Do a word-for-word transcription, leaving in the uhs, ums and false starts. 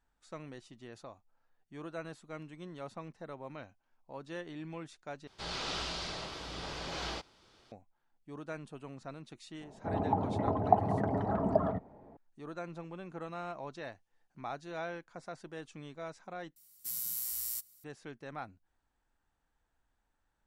속성 메시지에서 요르단에 수감 중인 여성 테러범을 어제 일몰시까지 요르단 조종사는 즉시 살해될 것이라고 밝혔습니다. 요르단 정부는 그러나 어제 마즈 알 카사스베 중위가 살아있을 때만